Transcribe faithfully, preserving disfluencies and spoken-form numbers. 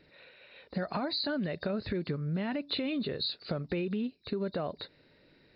There are some that go through dramatic changes from baby to adult.